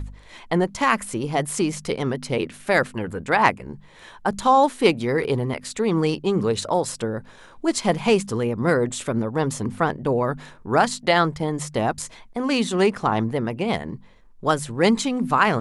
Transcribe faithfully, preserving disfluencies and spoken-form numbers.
and the taxi had ceased to imitate Fafnir the dragon, a tall figure in an extremely English ulster, which had hastily emerged from the Remsen front door, rushed down ten steps, and leisurely climbed them again, was wrenching violently